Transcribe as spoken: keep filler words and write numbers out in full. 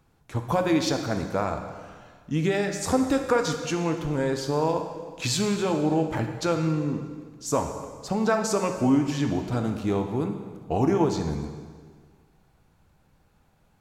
격화되기 시작하니까 이게 선택과 집중을 통해서 기술적으로 발전성, 성장성을 보여주지 못하는 기업은 어려워지는